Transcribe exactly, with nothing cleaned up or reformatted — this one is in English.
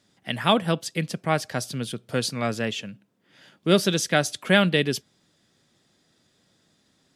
and how it helps enterprise customers with personalization. We also discussed Crown Data's